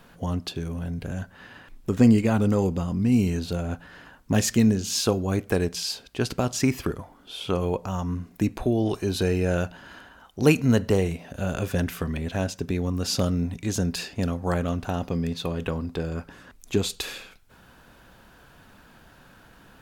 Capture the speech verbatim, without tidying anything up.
want to. And uh, the thing you got to know about me is uh, my skin is so white that it's just about see-through. So um, the pool is a uh, late in the day uh, event for me. It has to be when the sun isn't, you know, right on top of me, so I don't uh, just